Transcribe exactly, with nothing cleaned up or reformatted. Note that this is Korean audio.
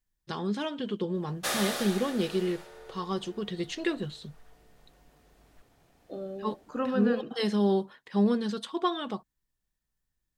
나온 사람들도 너무 많다. 약간 이런 얘기를 봐가지고 되게 충격이었어. 어 병, 그러면은 병원에서, 병원에서 처방을 받고